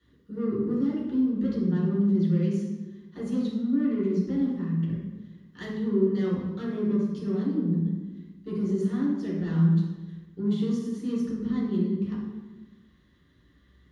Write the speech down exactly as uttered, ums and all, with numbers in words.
who, without being bitten by one of his race, has yet murdered his benefactor, and who, now unable to kill anyone, because his hands are bound, wishes to see his companion in captivity.